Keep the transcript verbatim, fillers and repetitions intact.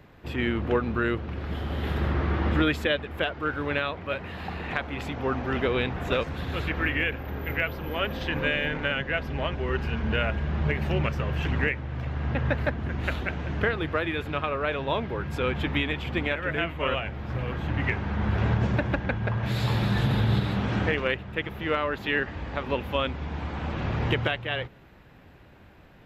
to Board and Brew. It's really sad that Fat Burger went out, but happy to see Board and Brew go in. So must be pretty good. I'm gonna grab some lunch and then uh, grab some longboards and uh, make a fool of myself. Should be great. Apparently Brady doesn't know how to ride a longboard, so it should be an interesting Never afternoon for him. Life, so it should be good. Anyway, take a few hours here, have a little fun, get back at it.